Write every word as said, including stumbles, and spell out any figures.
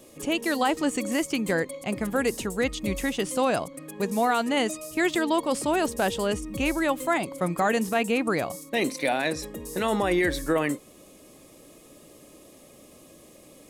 Take your lifeless existing dirt and convert it to rich, nutritious soil. With more on this, here's your local soil specialist, Gabriel Frank from Gardens by Gabriel. Thanks, guys. In all my years of growing